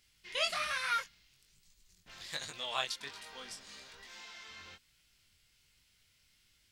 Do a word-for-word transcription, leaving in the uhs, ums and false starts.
No high-pitched voice.